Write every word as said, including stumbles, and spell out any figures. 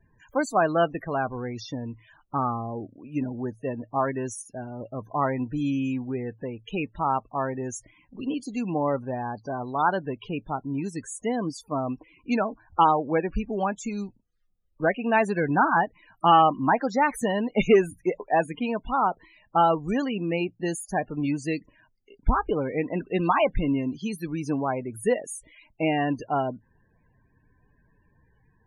First of all, I love the collaboration, uh, you know, with an artist uh, of R and B, with a K-pop artist. We need to do more of that. A lot of the K-pop music stems from, you know, uh, whether people want to recognize it or not, uh, Michael Jackson is, as the king of pop, uh, really made this type of music popular. And, and in my opinion, he's the reason why it exists. And uh,